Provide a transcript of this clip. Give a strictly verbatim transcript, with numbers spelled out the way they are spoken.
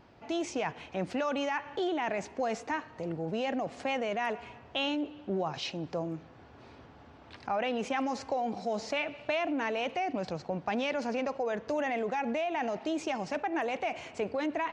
noticia en Florida y la respuesta del gobierno federal en Washington. Ahora iniciamos con José Pernalete, nuestros compañeros haciendo cobertura en el lugar de la noticia. José Pernalete se encuentra